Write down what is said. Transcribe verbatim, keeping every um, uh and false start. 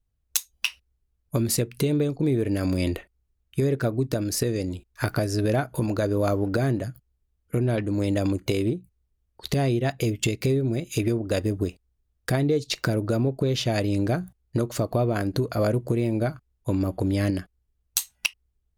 Omu Septemba enkumi ibiri na mwenda, Yoweri Kaguta Museveni akazibira omugabe wa Buganda Ronald Mwenda Mutebi kutahira ebicweka ebimwe eby'obugabe bwe, kandi eki kikarugamu kwesharinga n'okufa kw'abantu abarikurenga omu makumi ana.